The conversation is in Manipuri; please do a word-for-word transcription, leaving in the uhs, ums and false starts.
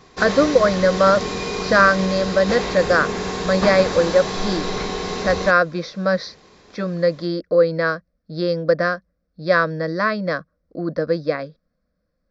ꯑꯗꯨꯝ ꯑꯣꯏꯅꯃꯛ ꯆꯥꯡ ꯅꯦꯝꯕ ꯅꯠꯇ꯭ꯔꯒ ꯃꯌꯥꯏ ꯑꯣꯏꯔꯞꯀꯤ ꯁꯇ꯭ꯔꯥꯕꯤꯁꯃꯁ ꯆꯨꯝꯅꯒꯤ ꯑꯣꯏꯅ ꯌꯦꯡꯕꯗ ꯌꯥꯝꯅ ꯂꯥꯏꯅ ꯎꯗꯕ ꯌꯥꯏ꯫